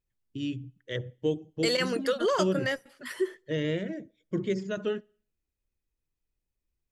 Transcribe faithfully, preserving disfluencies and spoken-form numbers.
E é pou, Ele é muito pouquíssimos louco, atores. né? É, porque esses atores